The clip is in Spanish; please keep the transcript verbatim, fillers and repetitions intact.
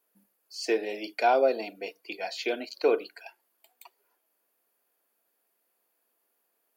Se dedicaba a la investigación histórica.